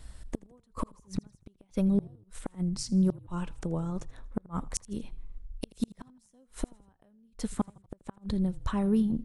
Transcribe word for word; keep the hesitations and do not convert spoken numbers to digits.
The watercourses must be getting low, friends, in your part of the world, remarks he. If ye come so far only to find the fountain of Pyrene,